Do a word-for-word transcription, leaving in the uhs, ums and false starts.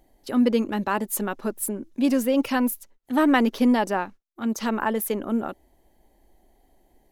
Ich unbedingt mein Badezimmer putzen. Wie du sehen kannst, waren meine Kinder da und haben alles in Unordnung.